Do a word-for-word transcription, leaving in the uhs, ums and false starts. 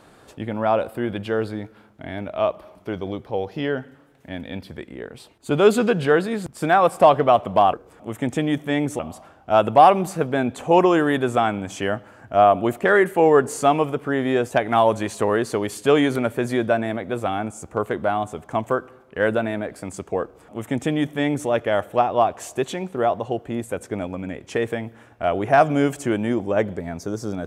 You can route it through the jersey and up through the loophole here and into the ears. So those are the jerseys. So now let's talk about the bottom. We've continued things. Uh, the bottoms have been totally redesigned this year. Um, we've carried forward some of the previous technology stories, so we're still using a physiodynamic design. It's the perfect balance of comfort, aerodynamics, and support. We've continued things like our flat lock stitching throughout the whole piece. That's going to eliminate chafing. Uh, we have moved to a new leg band, so this is an